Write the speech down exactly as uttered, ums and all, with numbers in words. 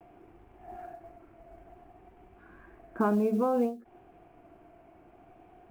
Քանի որ ինքն